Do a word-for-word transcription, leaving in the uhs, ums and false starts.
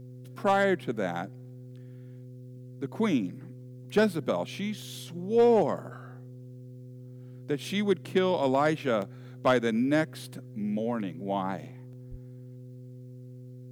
Prior to that, the queen, Jezebel, she swore that she would kill Elijah by the next morning. Why?